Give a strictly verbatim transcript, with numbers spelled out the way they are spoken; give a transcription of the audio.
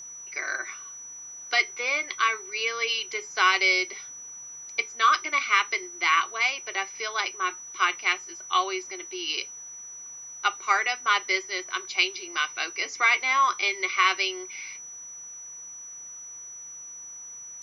But then I really decided it's not going to happen that way, but I feel like my podcast is always going to be a part of my business. I'm changing my focus right now and having